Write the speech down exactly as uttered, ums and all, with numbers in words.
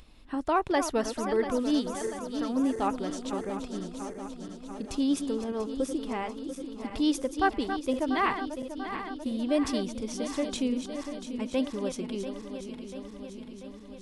How thoughtless was Roberto Lees, the only thoughtless children tease. He teased the little pussycat, he teased the puppy, think of that. He even teased his sister too, I think he was a goose.